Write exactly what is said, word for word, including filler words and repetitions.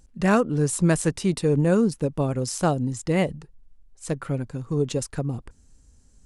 "Doubtless Messer Tito knows that Bardo's son is dead," said Kronika, who had just come up.